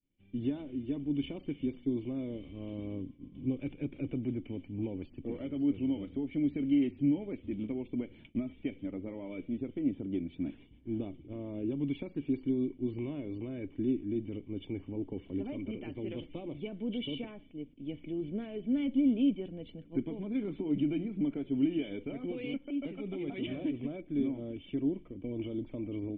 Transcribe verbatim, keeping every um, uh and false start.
Я, я буду счастлив, если узнаю, э, ну, это, это, это будет вот в новости. Это будет в новости. В общем, у Сергея есть новости, для того, чтобы нас всех не разорвало от нетерпения. Сергей, начинай. Да, э, я буду счастлив, если узнаю, знает ли лидер «Ночных волков» Александр Голдостанов. Я буду счастлив, если узнаю, знает ли лидер «Ночных волков». Ты посмотри, как слово гедонизм на Катю влияет, а? Так вы думаете, знает ли хирург, он же Александр